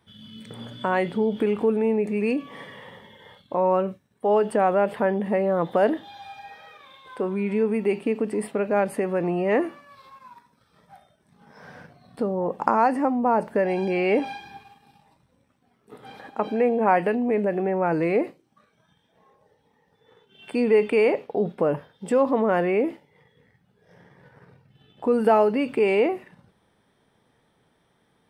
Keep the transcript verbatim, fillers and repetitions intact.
आज धूप बिल्कुल नहीं निकली और बहुत ज़्यादा ठंड है यहाँ पर। तो वीडियो भी देखिए कुछ इस प्रकार से बनी है। तो आज हम बात करेंगे अपने गार्डन में लगने वाले कीड़े के ऊपर, जो हमारे गुलदाउदी के